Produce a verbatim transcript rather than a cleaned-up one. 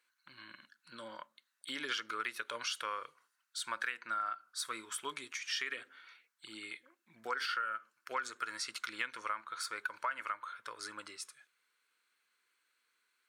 Но или же говорить о том, что смотреть на свои услуги чуть шире и больше пользы приносить клиенту в рамках своей компании, в рамках этого взаимодействия.